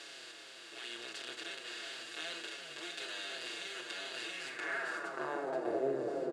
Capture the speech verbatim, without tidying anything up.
why you want to look at it. And we're going to hear about his...